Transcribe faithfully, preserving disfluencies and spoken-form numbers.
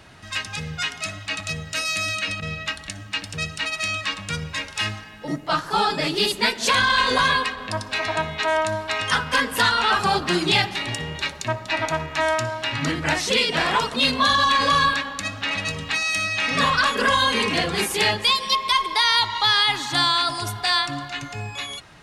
У похода есть начало, а конца походу нет. Мы прошли дорог немало, но огромен белый свет.